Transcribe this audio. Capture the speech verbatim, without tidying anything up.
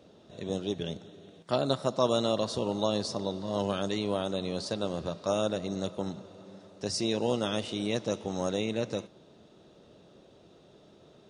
ابن ربعي قال خطبنا رسول الله صلى الله عليه وعلى آله وسلم فقال إنكم تسيرون عشيتكم وليلتكم